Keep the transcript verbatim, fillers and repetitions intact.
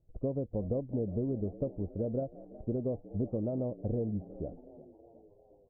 Skowe podobne były do stopu srebra, z którego wykonano relikwiat.